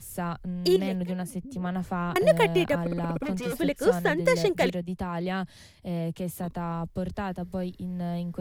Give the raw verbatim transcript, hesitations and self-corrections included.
Mh, meno di una settimana fa eh, alla contestazione del Giro d'Italia eh, che è stata portata poi in, in